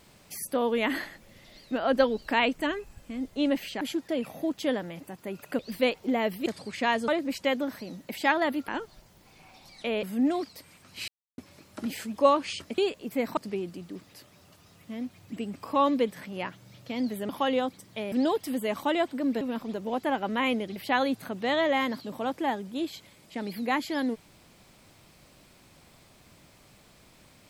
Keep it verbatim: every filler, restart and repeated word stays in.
היסטוריה מאוד ארוכה איתם, כן? אם אפשר. פשוט האיכות של המטה, ולהביא את התחושה הזאת בשתי דרכים. אפשר להביא פער, בנות, לפגוש, זה יכול להיות בידידות, כן? במקום בדחייה, כן? וזה יכול להיות בנות, וזה יכול להיות גם, אנחנו מדברות על הרמה האנרגיה, אפשר להתחבר אליה, אנחנו יכולות להרגיש שהמפגש שלנו